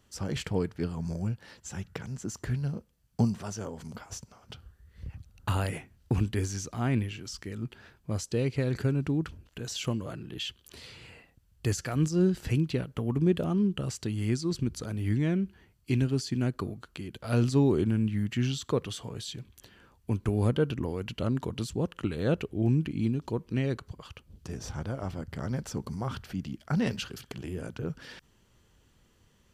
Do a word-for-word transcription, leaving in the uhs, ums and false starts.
zeigt heute wieder mal sein ganzes Können und was er auf dem Kasten hat. Ei, und das ist einiges, gell? Was der Kerl können tut, das ist schon ordentlich. Das Ganze fängt ja damit an, dass der Jesus mit seinen Jüngern in eine Synagoge geht, also in ein jüdisches Gotteshäuschen. Und da hat er den Leuten dann Gottes Wort gelehrt und ihnen Gott näher gebracht. Das hat er aber gar nicht so gemacht wie die anderen Schriftgelehrten.